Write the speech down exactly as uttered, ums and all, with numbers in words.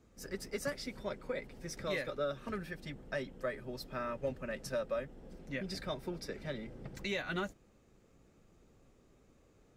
So it's, it's actually quite quick. This car's yeah. got the one hundred fifty-eight brake horsepower, one point eight turbo. Yeah. You just can't fault it, can you? Yeah, and I...